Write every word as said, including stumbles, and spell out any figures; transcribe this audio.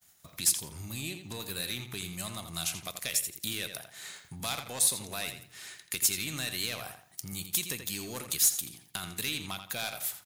подписку, мы благодарим поименно в нашем подкасте. И это Барбос Онлайн, Катерина Рева, Никита Георгиевский, Андрей Макаров,